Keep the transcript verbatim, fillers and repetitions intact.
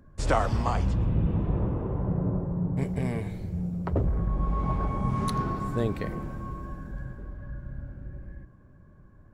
Star might. Mm-mm. Thinking.